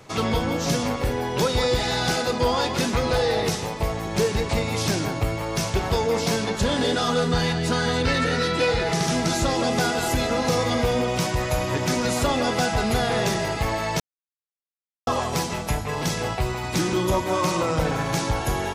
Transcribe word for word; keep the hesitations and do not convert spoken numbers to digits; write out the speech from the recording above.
The motion, oh yeah, the boy can play. Dedication, devotion, turning all the nighttime into the day. Do the song about a sweet love and moon. Do the song about the night. Do the walk of life.